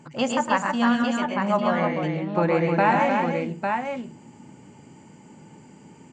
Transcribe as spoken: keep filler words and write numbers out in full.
esa pasión que tengo por el, por el pádel, por el pádel,